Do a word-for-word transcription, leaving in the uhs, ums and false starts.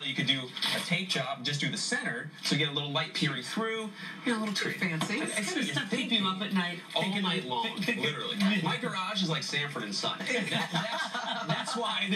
You could do a tape job, just do the center, so you get a little light peering through, you know, a little too fancy. It's kind of stuff keep you up at night. All night long, literally. My garage is like Sanford and Son. That, that's, that's why...